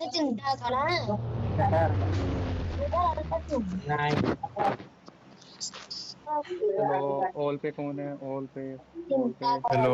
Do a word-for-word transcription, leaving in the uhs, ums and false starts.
cinta karena benar नहीं all पे कौन है ऑल पे हेलो